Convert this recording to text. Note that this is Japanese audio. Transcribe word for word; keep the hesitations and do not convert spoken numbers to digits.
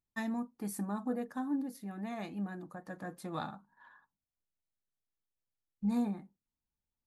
前もってスマホで買うんですよね。今の方たちは。ね